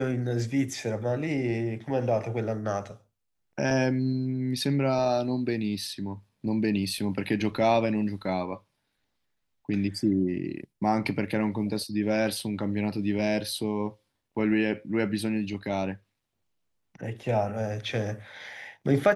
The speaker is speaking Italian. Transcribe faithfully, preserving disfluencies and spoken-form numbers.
in Svizzera, ma lì com'è andata quell'annata? Eh, mi sembra non benissimo, non benissimo perché giocava e non giocava. Quindi sì, ma anche perché era un contesto diverso, un campionato diverso, poi lui, è- lui ha bisogno di giocare. È chiaro, eh, cioè, ma infatti